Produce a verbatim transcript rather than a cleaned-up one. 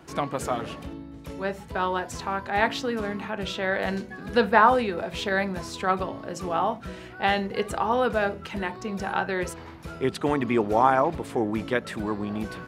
C'est un passage. With Bell Let's Talk, I actually learned how to share and the value of sharing the struggle as well. And it's all about connecting to others. It's going to be a while before we get to where we need to